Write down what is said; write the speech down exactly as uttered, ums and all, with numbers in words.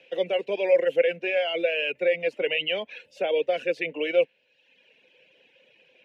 A contar todo lo referente al eh, tren extremeño, sabotajes incluidos.